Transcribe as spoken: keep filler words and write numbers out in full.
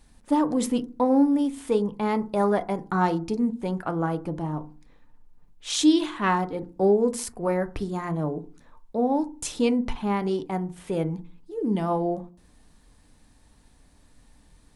That was the only thing Aunt Ella and I didn't think alike about. She had an old square piano, all tin-panny and thin, you know.